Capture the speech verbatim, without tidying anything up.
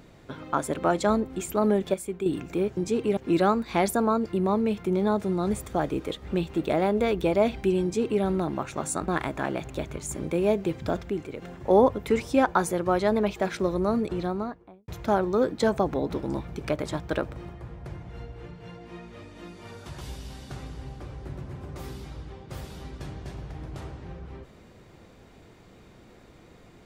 Azərbaycan İslam ölkəsi deyildi. Birinci İran hər zaman İmam Mehdinin adından istifadə edir. Mehdi gələndə gərək birinci İrandan başlasın, ədalət gətirsin deyə deputat bildirib. O, Türkiyə-Azərbaycan əməkdaşlığının İrana ən tutarlı cavab olduğunu diqqətə çatdırıb.